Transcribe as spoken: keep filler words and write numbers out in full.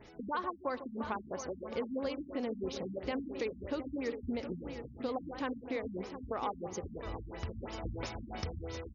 The Baja Forcing Process is the latest innovation that demonstrates CoCareer's commitment to a lifetime experience for all recipients.